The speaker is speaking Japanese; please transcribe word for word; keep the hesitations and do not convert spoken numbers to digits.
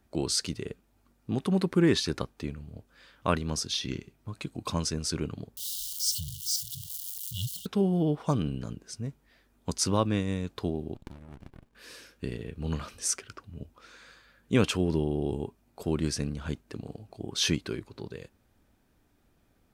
構好きで、もともとプレイしてたっていうのもありますし、まあ、結構観戦するのも好きなんですけど、ファンなんですね。まあ、ツバメと、えー、ものなんですけれども、今ちょうど交流戦に入ってもこう首位ということで、